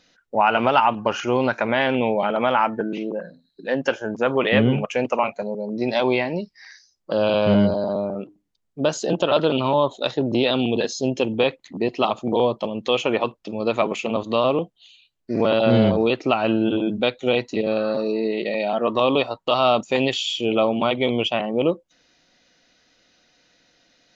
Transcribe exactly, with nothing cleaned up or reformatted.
وعلى ملعب برشلونة كمان، وعلى ملعب ال- الانتر في الذهاب والاياب. امم. الماتشين طبعا كانوا جامدين قوي يعني. امم. آه بس انتر قدر ان هو في اخر دقيقة مد- سنتر باك بيطلع في جوه تمنتاشر يحط مدافع برشلونة في ظهره، و... امم. ويطلع الباك رايت ي... ي- يعرضها له يحطها فينش لو مهاجم مش هيعمله.